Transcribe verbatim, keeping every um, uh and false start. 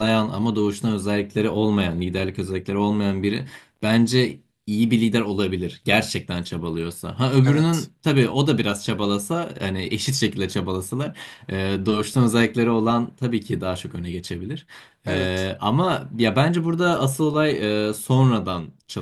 ama doğuştan özellikleri olmayan, liderlik özellikleri olmayan biri bence iyi bir lider olabilir. Gerçekten çabalıyorsa. Ha öbürünün Evet. tabii o da biraz çabalasa, yani eşit şekilde çabalasalar, e, doğuştan özellikleri olan tabii ki daha çok öne geçebilir. Evet. E, ama ya bence burada asıl olay e, sonradan